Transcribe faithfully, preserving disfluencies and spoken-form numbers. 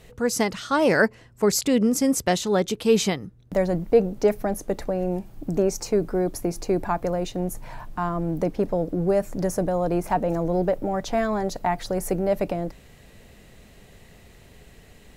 percent higher for students in special education. There's a big difference between these two groups, these two populations. Um, the people with disabilities having a little bit more challenge, actually significant.